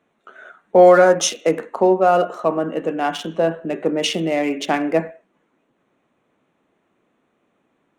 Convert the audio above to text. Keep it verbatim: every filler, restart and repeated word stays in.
Óráid ag Comhairle Chumann Idirnáisiúnta na Coimisinéirí Teanga.